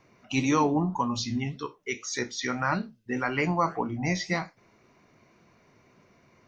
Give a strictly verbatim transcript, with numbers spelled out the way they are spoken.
adquirió un conocimiento excepcional de la lengua polinesia